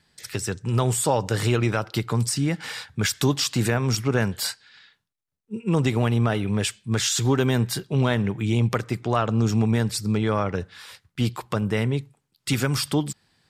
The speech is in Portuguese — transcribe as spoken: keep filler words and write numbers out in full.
Quer dizer, não só da realidade que acontecia, mas todos tivemos durante, não digo um ano e meio, mas, mas seguramente um ano, e em particular nos momentos de maior pico pandémico, tivemos todos